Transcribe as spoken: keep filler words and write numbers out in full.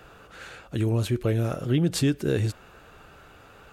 Og Jonas, vi bringer rimelig tit uh,